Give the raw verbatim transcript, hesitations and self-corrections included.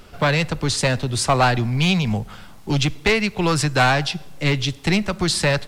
quarenta por cento do salário mínimo, o de periculosidade é de trinta por cento